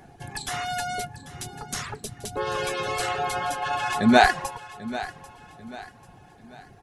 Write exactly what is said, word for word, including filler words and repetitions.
And that, and that, and that.